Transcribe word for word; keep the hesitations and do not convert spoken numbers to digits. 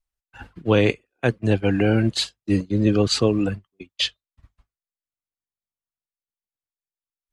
Wei had never learned the universal language.